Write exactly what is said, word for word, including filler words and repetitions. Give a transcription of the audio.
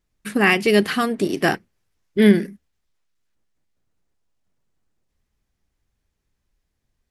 出来这个汤底的。嗯。